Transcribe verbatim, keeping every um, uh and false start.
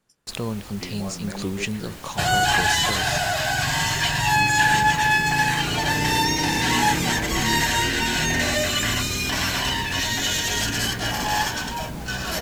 Stone contains inclusions of copper crystals.